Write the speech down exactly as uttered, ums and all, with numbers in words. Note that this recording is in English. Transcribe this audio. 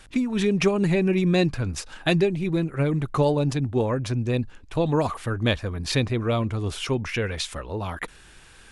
He was in John Henry Menton's, and then he went round to Collins and Ward's, and then Tom Rockford met him and sent him round to the sub-sheriffs for the lark.